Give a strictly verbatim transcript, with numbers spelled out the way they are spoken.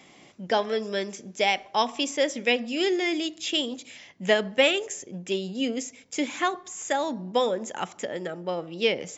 Government debt officers regularly change the banks they use to help sell bonds after a number of years.